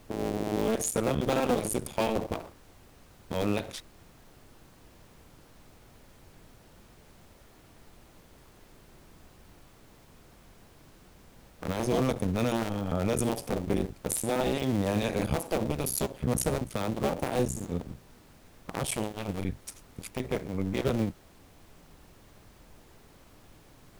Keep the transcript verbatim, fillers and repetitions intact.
والسلام بقى لو زيت حار بقى، ما اقولكش. انا عايز اقول لك ان انا لازم افطر بيض، بس بقى ايه يعني، هفطر بيض الصبح مثلا، فانا دلوقتي عايز عشرة من غير بيض. تفتكر الجبن